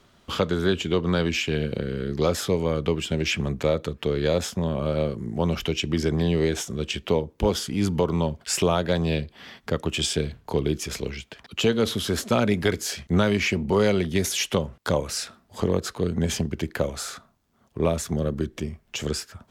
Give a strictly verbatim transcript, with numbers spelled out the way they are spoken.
ha de ze će dobiti najviše glasova, dobiti najviše mandata, to je jasno. A ono što će biti zanimljivo je da će to postizborno slaganje kako će se koalicija složiti. Od čega su se stari Grci najviše bojali jest što? Kaos. U Hrvatskoj ne smije biti kaos. Vlast mora biti čvrsta.